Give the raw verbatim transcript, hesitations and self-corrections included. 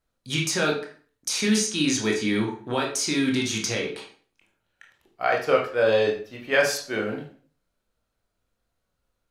You took two skis with you. What two did you take? I took the D P S spoon